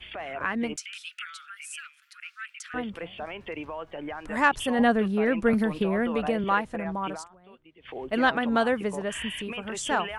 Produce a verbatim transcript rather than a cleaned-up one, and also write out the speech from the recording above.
I'm in espressamente rivolte agli under Perhaps in another year, bring her here and begin life in a modest way, and let my mother visit us and see for herself.